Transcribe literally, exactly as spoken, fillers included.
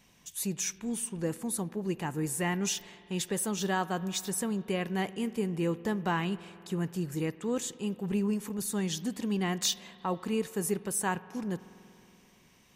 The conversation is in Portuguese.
Sido expulso da função pública há dois anos, a Inspeção-Geral da Administração Interna entendeu também que o antigo diretor encobriu informações determinantes ao querer fazer passar por natural